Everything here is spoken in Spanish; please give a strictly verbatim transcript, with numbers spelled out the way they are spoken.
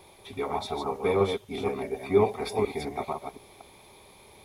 idiomas europeos y le mereció prestigio internacional.